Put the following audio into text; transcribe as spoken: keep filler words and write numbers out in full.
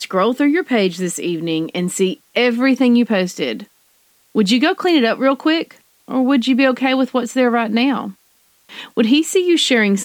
scroll through your page this evening and see everything you posted, would you go clean it up real quick? Or would you be okay with what's there right now? Would he see you sharing